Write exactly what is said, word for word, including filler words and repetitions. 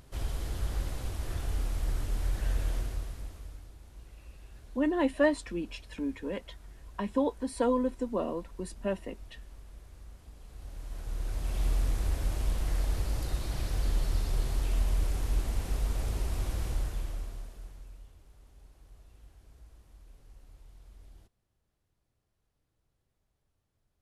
When I first reached through to it, I thought the soul of the world was perfect.